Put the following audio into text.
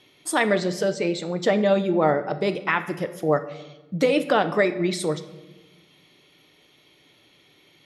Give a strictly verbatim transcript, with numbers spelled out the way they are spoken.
Alzheimer's Association, which I know you are a big advocate for, they've got great resources.